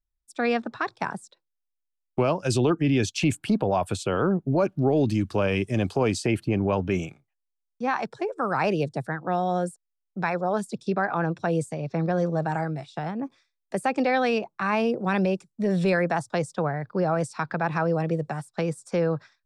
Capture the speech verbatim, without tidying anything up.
story of the podcast. Well, as AlertMedia's Chief People Officer, what role do you play in employee safety and well-being? Yeah, I play a variety of different roles. My role is to keep our own employees safe and really live out our mission. But secondarily, I want to make the very best place to work. We always talk about how we want to be the best place to